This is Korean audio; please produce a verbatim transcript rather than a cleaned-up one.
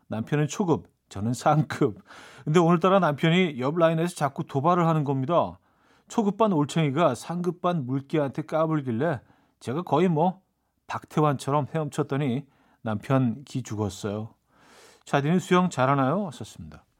남편은 초급, 저는 상급. 근데 오늘따라 남편이 옆 라인에서 자꾸 도발을 하는 겁니다. 초급반 올챙이가 상급반 물개한테 까불길래 제가 거의 뭐 박태환처럼 헤엄쳤더니 남편 기 죽었어요. 차디는 수영 잘하나요? 썼습니다.